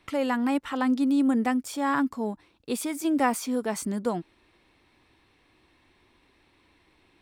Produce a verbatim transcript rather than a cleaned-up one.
बाख्लायलांनाय फालांगिनि मोनदांथिया आंखौ एसे जिंगा सिहोगासिनो दं।